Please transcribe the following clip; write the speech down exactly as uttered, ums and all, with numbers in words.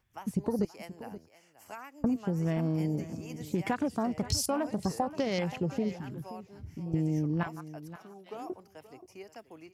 הסיפור אני שזה שיקח לפעמים את הפסולת לפחות שלושים שנה. למה?